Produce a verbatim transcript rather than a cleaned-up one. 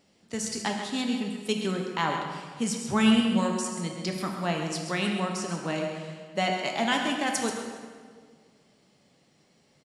This, I can't even figure it out. His brain works in a different way. His brain works in a way that, and I think that's what